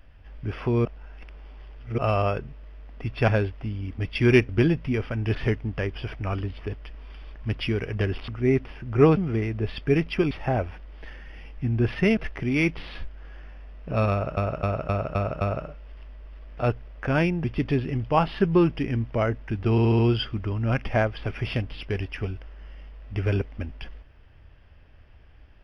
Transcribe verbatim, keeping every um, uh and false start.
before uh, the child has the maturity of under certain types of knowledge that mature adults. Great growth way the spirituals have. In the same creates uh, uh, uh, uh, a kind which it is impossible to impart to those who do not have sufficient spiritual development.